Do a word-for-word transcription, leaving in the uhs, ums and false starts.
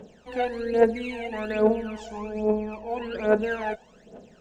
كالذين لهم سوء العذاب